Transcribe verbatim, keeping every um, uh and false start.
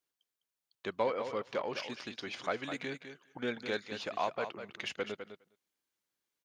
Der Bau erfolgte ausschließlich durch freiwillige, unentgeltliche Arbeit und mit gespendeten